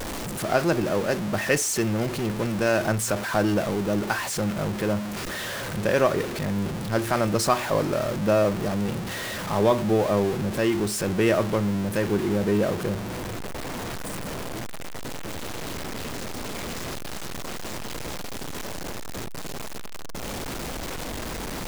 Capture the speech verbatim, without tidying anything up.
في اغلب الاوقات بحس ان ممكن يكون ده انسب حل او ده الاحسن او كده. انت ايه رأيك؟ يعني هل فعلا ده صح ولا ده يعني عواقبه او نتائجه السلبية اكبر من نتائجه الايجابية او كده؟